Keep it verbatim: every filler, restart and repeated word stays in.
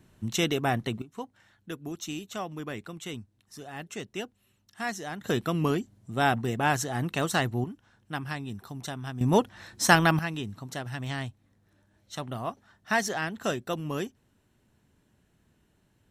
Trên địa bàn tỉnh Vĩnh Phúc được bố trí cho mười bảy công trình, dự án chuyển tiếp, hai dự án khởi công mới và mười ba dự án kéo dài vốn năm hai nghìn không trăm hai mươi mốt sang năm hai nghìn không trăm hai mươi hai. Trong đó, hai dự án khởi công mới